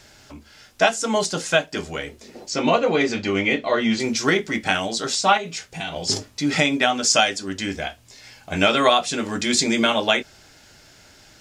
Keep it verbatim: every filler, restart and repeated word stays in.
That's the most effective way. Some other ways of doing it are using drapery panels or side panels to hang down the sides that would do that. Another option of reducing the amount of light